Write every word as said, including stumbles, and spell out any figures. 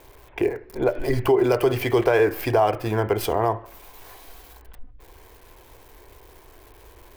che la, il tuo, la tua difficoltà è fidarti di una persona, no?